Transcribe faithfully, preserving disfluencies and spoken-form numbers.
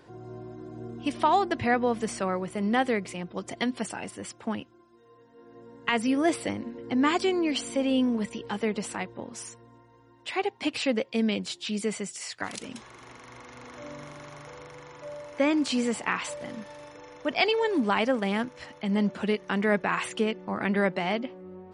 He followed the parable of the sower with another example to emphasize this point. As you listen, imagine you're sitting with the other disciples. Try to picture the image Jesus is describing. Then Jesus asked them, "Would anyone light a lamp and then put it under a basket or under a bed?